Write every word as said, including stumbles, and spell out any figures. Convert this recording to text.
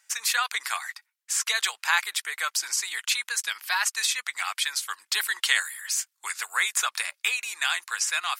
and shopping cart. Schedule package pickups and see your cheapest and fastest shipping options from different carriers. With rates up to eighty-nine percent off